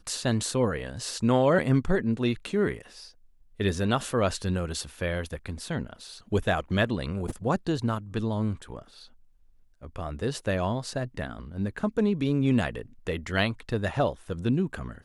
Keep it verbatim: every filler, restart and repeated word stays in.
censorious nor impertinently curious. It is enough for us to notice affairs that concern us, without meddling with what does not belong to us. Upon this they all sat down, and the company being united, they drank to the health of the newcomers.